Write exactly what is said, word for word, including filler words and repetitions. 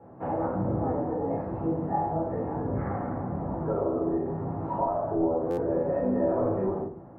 Executed that for three hundred. Got a little bit tight towards it, and yeah, we knew